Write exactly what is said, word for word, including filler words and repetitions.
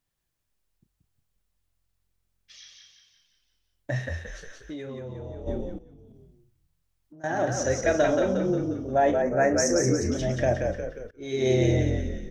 Eu. Não, isso aí cada um vai, vai no seu ritmo, né, cara? E